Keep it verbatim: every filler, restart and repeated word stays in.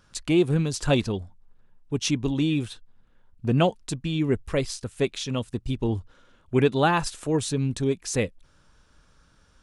gave him his title, which he believed the not-to-be-repressed affection of the people would at last force him to accept.